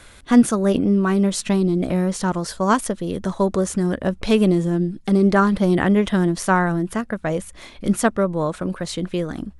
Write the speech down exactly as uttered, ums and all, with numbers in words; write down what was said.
hence a latent minor strain in Aristotle's philosophy, the hopeless note of paganism, and in Dante an undertone of sorrow and sacrifice inseparable from Christian feeling.